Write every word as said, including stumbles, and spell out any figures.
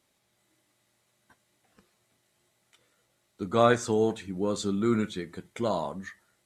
The guy thought he was a lunatic at large.